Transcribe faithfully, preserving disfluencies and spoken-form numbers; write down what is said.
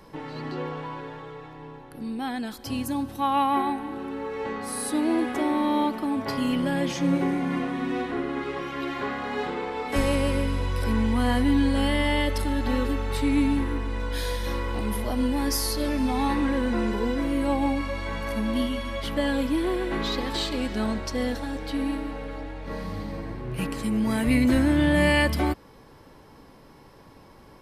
Comme un artisan prend son temps quand il ajoute. Écris-moi une lettre de rupture, envoie-moi seulement le brouillon. Promis, je vais rien chercher dans tes ratures. Écris-moi une lettre.